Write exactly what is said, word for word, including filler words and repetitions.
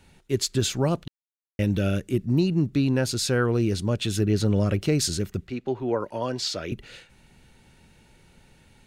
It's disruptive, and uh, it needn't be necessarily as much as it is in a lot of cases. If the people who are on site